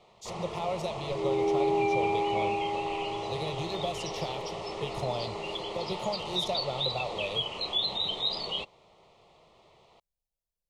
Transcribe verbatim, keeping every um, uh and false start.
Some of the powers that be are going to try to control Bitcoin. They're going to do their best to track Bitcoin, but Bitcoin is that roundabout way.